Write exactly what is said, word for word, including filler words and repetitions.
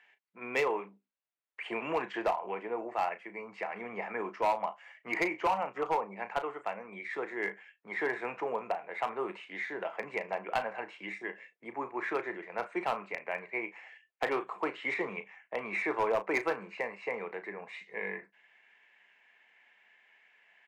没有屏幕的指导，我觉得无法去跟你讲，因为你还没有装嘛。你可以装上之后，你看它都是反正你设置你设置成中文版的，上面都有提示的，很简单，就按照它的提示一步一步设置就行，它非常的简单。你可以它就会提示你，哎，你是否要备份你现现有的这种呃